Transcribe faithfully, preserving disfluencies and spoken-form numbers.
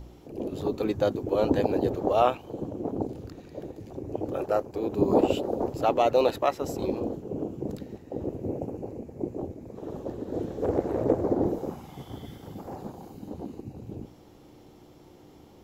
Eu sou o Tolita Tubano, terminando de atubar. Plantar tudo. Sabadão nós passa assim, ó.